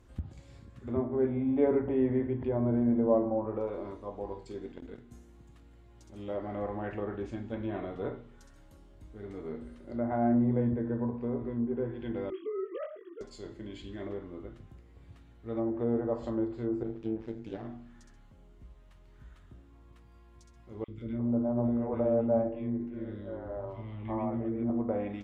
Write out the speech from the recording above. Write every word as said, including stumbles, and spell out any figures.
ഇവിടെ നമുക്ക് വലിയൊരു ടി വി ഫിറ്റ് ചെയ്യാവുന്ന രീതിയിൽ വാൾ മൗണ്ടഡ് കബോർഡൊക്കെ ചെയ്തിട്ടുണ്ട്. നല്ല മനോഹരമായിട്ടുള്ളൊരു ഡിസൈൻ തന്നെയാണ് ഇത് വരുന്നത്. നല്ല ഹാങ്ങിങ് ലൈറ്റൊക്കെ കൊടുത്ത് ഗംഭീരമാക്കിയിട്ടുണ്ട്. നല്ല ടച്ച് ഫിനിഷിംഗ് ആണ് വരുന്നത്. ഇവിടെ നമുക്ക് ഒരു കസ്റ്റമൈസ്ഡ് സെറ്റ് സെറ്റ് ചെയ്യാം. അതുപോലെ തന്നെ നമുക്ക് ഇവിടെ ഡൈനിങ്